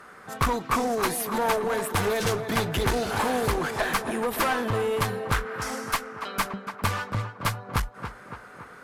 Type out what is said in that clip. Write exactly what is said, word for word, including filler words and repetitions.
Coucou, Small West, Yellow Biggie, coucou. You were falling.